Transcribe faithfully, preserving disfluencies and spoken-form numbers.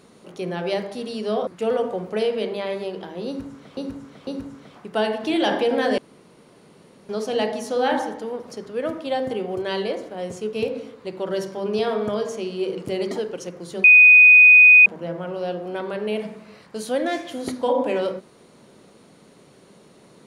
quien había adquirido, yo lo compré, venía ahí, ahí y, y, y para qué quiere la pierna de... No se la quiso dar, se, tuvo, se tuvieron que ir a tribunales para decir que le correspondía o no el, el derecho de persecución, por llamarlo de alguna manera. Entonces, suena chusco, pero